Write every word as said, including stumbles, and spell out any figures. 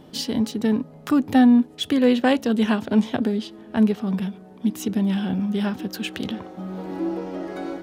Ich entschieden, gut, dann spiele ich weiter die Harfe. Und habe ich angefangen, mit sieben Jahren die Harfe zu spielen.